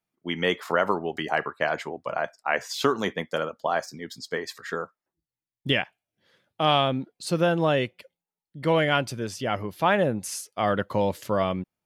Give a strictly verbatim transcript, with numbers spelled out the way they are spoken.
we make forever will be hyper casual, but I, I certainly think that it applies to Noobs in Space for sure. Yeah. Um, so then like going on to this Yahoo Finance article from